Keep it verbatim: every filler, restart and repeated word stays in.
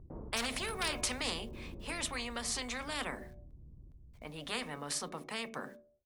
And if you write to me, here's where you must send your letter." And he gave him a slip of paper.